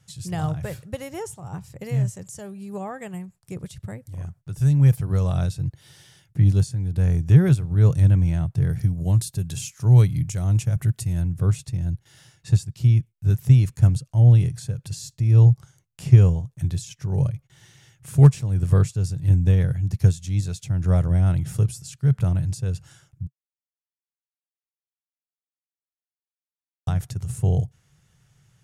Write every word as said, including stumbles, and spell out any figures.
It's just no, life. but but it is life. It yeah. is, and so you are going to get what you pray for. Yeah, but the thing we have to realize, and for you listening today, there is a real enemy out there who wants to destroy you. John chapter ten, verse ten says the key, the thief comes only except to steal, kill, and destroy. Fortunately, the verse doesn't end there, because Jesus turns right around and he flips the script on it and says, life to the full.